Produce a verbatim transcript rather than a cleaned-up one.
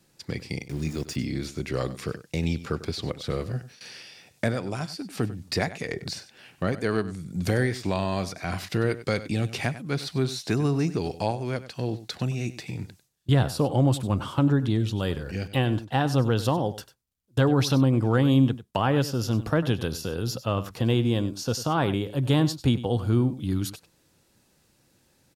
It's making it illegal to use the drug for any purpose whatsoever. And it lasted for decades, right? There were various laws after it, but, you know, cannabis was still illegal all the way up till twenty eighteen. Yeah, so almost one hundred years later. Yeah. And as a result, there were some ingrained biases and prejudices of Canadian society against people who used